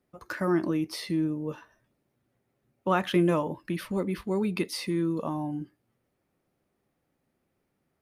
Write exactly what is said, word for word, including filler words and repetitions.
currently to well, actually, no, before before we get to, um